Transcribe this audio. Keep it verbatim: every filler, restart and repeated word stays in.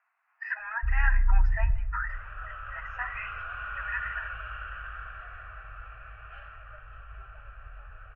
Son notaire lui conseille d'épouser la seule fille de Bluffeur.